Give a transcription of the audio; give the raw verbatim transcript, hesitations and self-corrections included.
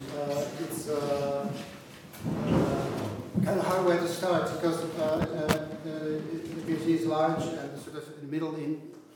Uh, it's uh, uh, kind of hard way to start because uh, uh, the, the P H D is large and sort of in the middle in